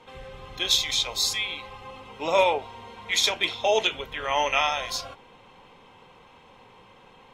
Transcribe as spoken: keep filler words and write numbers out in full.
This you shall see. Lo, you shall behold it with your own eyes.